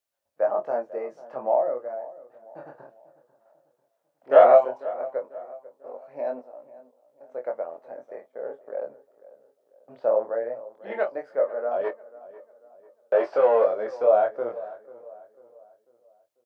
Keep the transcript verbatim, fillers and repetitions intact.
Valentine's Day's tomorrow, guys. Yeah, that's right. I've got little hands on. It's like a Valentine's Day shirt, red. I'm celebrating. You know, Nick's got red on. They still, are they still active?